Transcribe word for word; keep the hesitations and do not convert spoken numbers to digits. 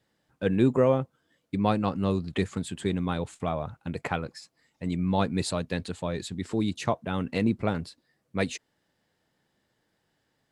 A new grower, you might not know the difference between a male flower and a calyx, and you might misidentify it. So before you chop down any plant, make sure